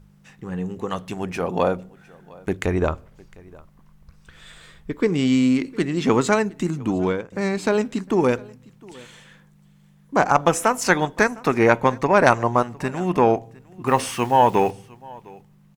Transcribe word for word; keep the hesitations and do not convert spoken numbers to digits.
Rimane comunque un ottimo gioco, eh, per carità. E quindi, quindi dicevo, Silent Hill due. Eh, Silent Hill due, beh, abbastanza contento che a quanto pare hanno mantenuto grosso modo